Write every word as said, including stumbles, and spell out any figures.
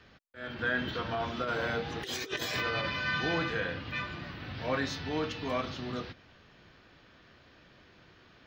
लेन then का मामला है तो एक बोझ है और इस बोझ को हर सूरत